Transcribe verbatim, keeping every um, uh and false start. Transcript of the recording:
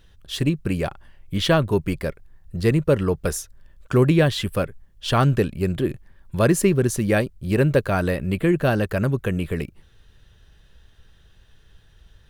Sripriya, Isha Koppikar, Jennifer Lopez, கிளொடியா Schiffer, ஷாந்தெல் என்று வரிசை வரிசையாய் இறந்தகால, நிகழ்கால கனவுக்கன்னிகளை